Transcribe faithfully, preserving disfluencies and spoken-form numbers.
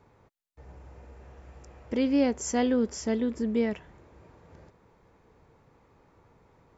привет салют салют сбер